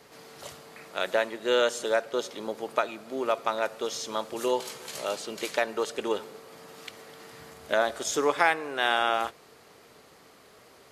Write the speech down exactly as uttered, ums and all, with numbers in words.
dan juga seratus lima puluh empat ribu lapan ratus sembilan puluh uh, suntikan dos kedua. Dan keseluruhan uh,